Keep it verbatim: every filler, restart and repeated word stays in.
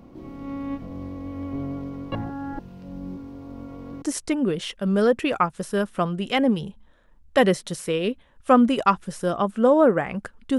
Distinguish a military officer from the enemy, that is to say, from the officer of lower rank to